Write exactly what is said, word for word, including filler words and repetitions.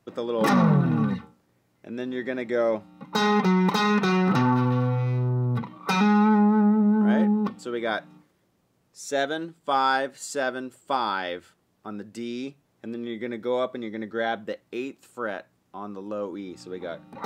with a little, and then you're gonna go, right? So we got seven, five, seven, five on the D, and then you're gonna go up and you're gonna grab the eighth fret on the low E. So we got